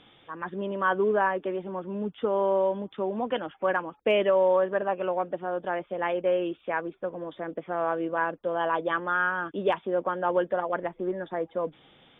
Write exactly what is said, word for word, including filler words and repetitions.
la más mínima duda y que viésemos mucho mucho humo, que nos fuéramos. Pero es verdad que luego ha empezado otra vez el aire y se ha visto cómo se ha empezado a avivar toda la llama, y ya ha sido cuando ha vuelto la Guardia Civil, nos ha dicho